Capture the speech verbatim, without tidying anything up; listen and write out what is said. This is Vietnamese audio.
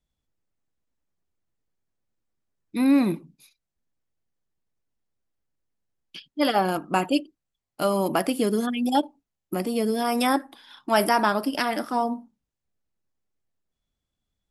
Ừ. Thế là bà thích ờ bà thích Hiếu thứ hai nhất. Bà thích Hiếu thứ hai nhất. Ngoài ra bà có thích ai nữa không?